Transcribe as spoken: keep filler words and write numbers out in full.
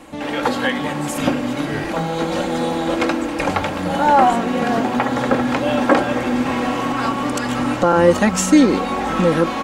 ไปแท็กซี่นี่ครับ